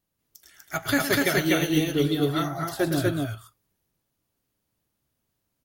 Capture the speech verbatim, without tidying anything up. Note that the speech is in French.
Après sa carrière, il deviendra entraîneur.